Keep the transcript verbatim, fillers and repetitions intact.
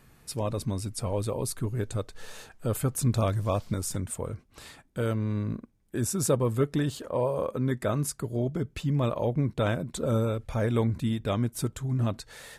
Zwar, dass man sie zu Hause auskuriert hat. vierzehn Tage warten ist sinnvoll. Ähm, es ist aber wirklich äh, eine ganz grobe Pi mal Augen-Peilung, die damit zu tun hat,